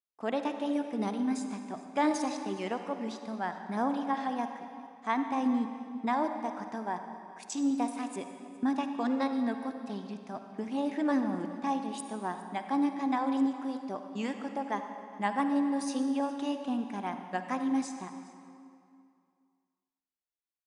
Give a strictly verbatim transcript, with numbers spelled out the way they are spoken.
これだけ良くなりましたと感謝して喜ぶ人は治りが早く、反対に治ったことは口に出さず、まだこんなに残っていると不平不満を訴える人はなかなか治りにくいということが長年の診療経験から分かりました。